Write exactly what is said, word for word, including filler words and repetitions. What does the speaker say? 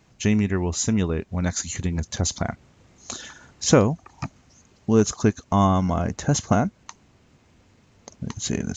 JMeter will simulate when executing a test plan. So let's click on my test plan. Let's say this